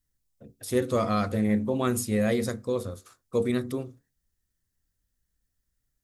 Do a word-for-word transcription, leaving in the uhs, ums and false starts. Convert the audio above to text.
¿cierto? A, a tener como ansiedad y esas cosas. ¿Qué opinas tú?